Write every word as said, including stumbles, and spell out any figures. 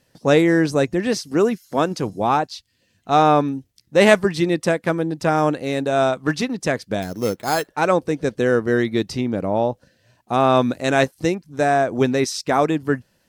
players. Like, they're just really fun to watch. Um, they have Virginia Tech coming to town, and uh, Virginia Tech's bad. Look, I, I don't think that they're a very good team at all. Um, and I think that when they scouted Virginia